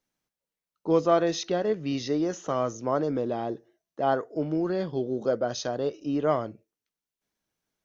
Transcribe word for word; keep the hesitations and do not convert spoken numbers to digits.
گزارشگر ویژهی سازمان ملل در امور حقوق بشر ایران